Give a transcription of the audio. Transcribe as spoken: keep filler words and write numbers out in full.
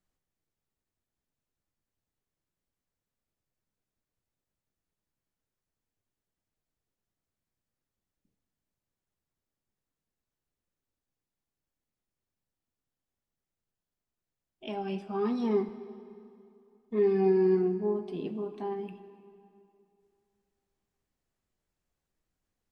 Eo ơi khó nha. À, vô tỷ vô tai.